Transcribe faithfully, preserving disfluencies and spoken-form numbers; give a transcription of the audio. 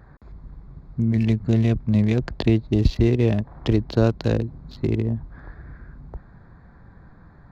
великолепный век третья серия тридцатая серия